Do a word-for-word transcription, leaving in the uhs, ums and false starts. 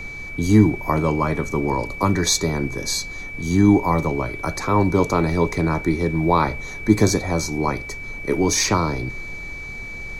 You are the light of the world. Understand this. You are the light. A town built on a hill cannot be hidden. Why? Because it has light. It will shine.